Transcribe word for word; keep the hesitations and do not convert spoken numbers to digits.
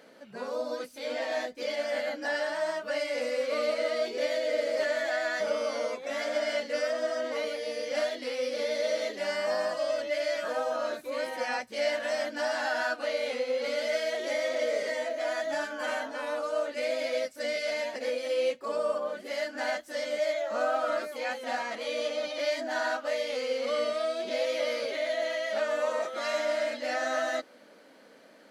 Дусе терновые, укелели-ли-ли-ли, дуся терновые, на улице три кузинацы, ося цариновые.